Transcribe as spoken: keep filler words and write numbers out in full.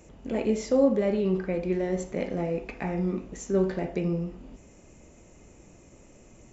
like it's so bloody incredulous that like I'm slow clapping